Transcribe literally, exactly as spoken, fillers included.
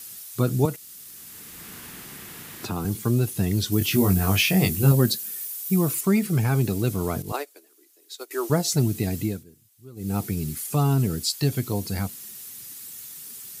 but what time from the things which you are now ashamed. In other words, you are free from having to live a right life and everything. So if you're wrestling with the idea of it really not being any fun, or it's difficult to have